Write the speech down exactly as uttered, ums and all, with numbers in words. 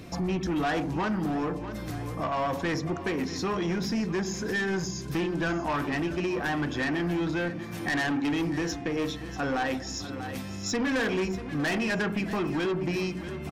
me to like one more uh, Facebook page. So you see, this is being done organically. I am a genuine user and I am giving this page a like. Similarly, many other people will be